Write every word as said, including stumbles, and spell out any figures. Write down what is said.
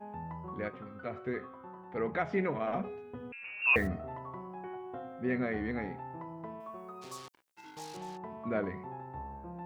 Le achuntaste, pero casi no, ¿ah? Bien. Bien ahí, bien ahí. Dale.